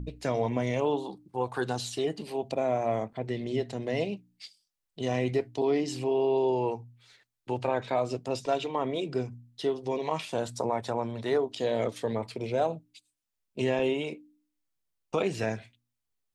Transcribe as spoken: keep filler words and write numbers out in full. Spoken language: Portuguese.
Então, amanhã eu vou acordar cedo, vou pra academia também, e aí depois vou vou para casa, pra cidade de uma amiga, que eu vou numa festa lá que ela me deu, que é a formatura dela. E aí, pois é.